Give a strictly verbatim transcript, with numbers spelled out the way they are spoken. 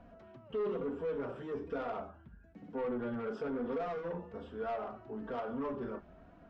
todo lo que fue la fiesta por el aniversario dorado, la ciudad ubicada al norte de la